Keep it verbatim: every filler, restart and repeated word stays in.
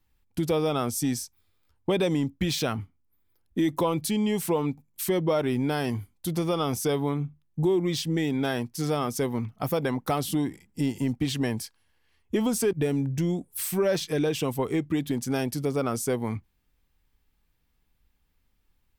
two thousand six wey dem impeach am. E continue from February ninth two thousand seven go reach May ninth two thousand seven after dem cancel im impeachment. Even say dem do fresh election for April twenty-ninth two thousand seven.